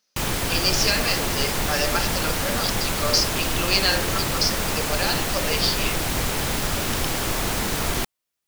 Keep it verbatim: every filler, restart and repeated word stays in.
Inicialmente, además de los pronósticos, incluían algunos conceptos de moral o de higiene.